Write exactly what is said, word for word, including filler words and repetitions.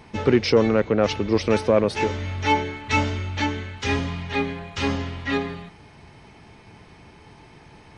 priče o nekoj našoj društvenoj stvarnosti.